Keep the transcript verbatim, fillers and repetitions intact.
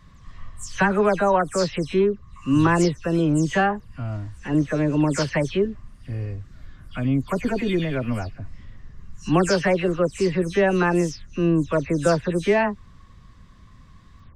सागुबाट अटो सिटी मानिस पनि हिँड्छ अनि तपाईँको मोटरसाइकल अनि कति कति लिने गर्नु भएको छ मोटरसाइकलको तीस रुपियाँ मानिस प्रति दस रुपियाँ